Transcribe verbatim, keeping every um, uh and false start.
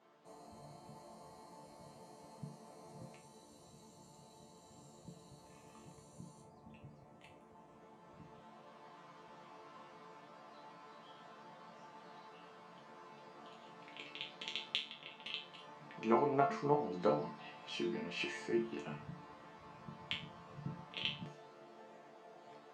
Glad nationaldag tjugohundratjugofyra.